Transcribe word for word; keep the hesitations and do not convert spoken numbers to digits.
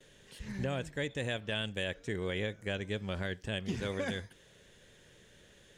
No, it's great to have Don back, too. I got to give him a hard time. He's over there